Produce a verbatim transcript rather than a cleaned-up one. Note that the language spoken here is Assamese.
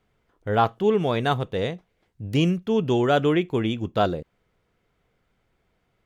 ৰাতুল মইনাহঁতে দিনটো দৌৰাদৌৰি কৰি গোটালে